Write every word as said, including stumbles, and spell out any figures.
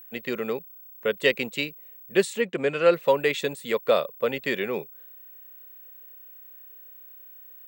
పనితీరును, ప్రత్యేకించి district mineral foundations యొక్క పనితీరును